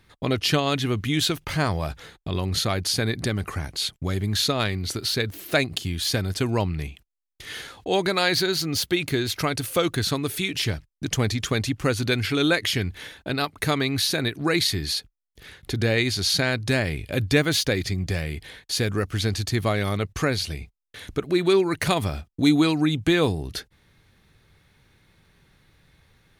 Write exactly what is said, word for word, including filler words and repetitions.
on a charge of abuse of power alongside Senate Democrats, waving signs that said "Thank you, Senator Romney." Organisers and speakers tried to focus on the future, the twenty twenty presidential election and upcoming Senate races. "Today's a sad day, a devastating day," said Representative Ayanna Pressley. "But we will recover, we will rebuild."